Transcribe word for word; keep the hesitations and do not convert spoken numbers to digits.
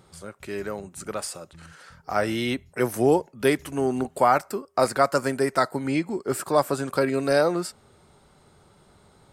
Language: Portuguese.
né? Porque ele é um desgraçado. Aí eu vou, deito no, no quarto, as gatas vêm deitar comigo, eu fico lá fazendo carinho nelas.